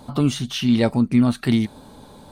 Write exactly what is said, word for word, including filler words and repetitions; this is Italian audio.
In Sicilia, continua a scrivere.